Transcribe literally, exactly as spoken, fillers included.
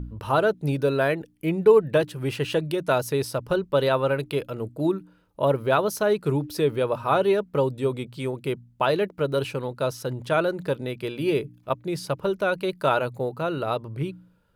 Bharat Netherlands Indo Dutch विशेषज्ञता से सफल पर्यावरण के अनुकूल और व्यावसायिक रूप से व्यवहार्य प्रौद्योगिकियों के पायलट प्रदर्शनों का संचालन करने के लिए अपनी सफलता के कारकों का लाभ भी